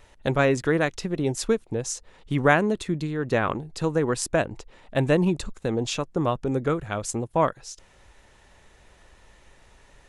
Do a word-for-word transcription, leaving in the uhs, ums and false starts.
and by his great activity and swiftness he ran the two deer down till they were spent, and then he took them and shut them up in the goat house in the forest.